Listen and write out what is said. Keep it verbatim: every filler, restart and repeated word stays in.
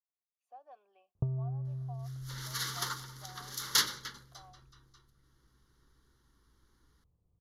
Suddenly, one of the hawks went down.